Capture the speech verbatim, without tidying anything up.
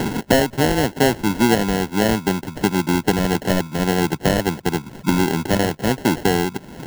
Well, Canada, of course, the U N has long been considered the Canada pad, not only the province, but the entire country. So